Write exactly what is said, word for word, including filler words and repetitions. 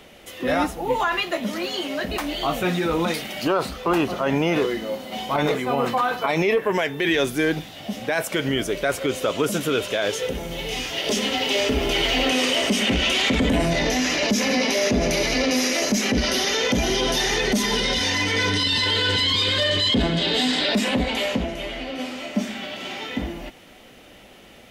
Yeah. Ooh, I'm in the green. Look at me. I'll send you the link. Yes, please. I need it. There we go. I need, I need it for my videos, dude. That's good music. That's good stuff. Listen to this, guys.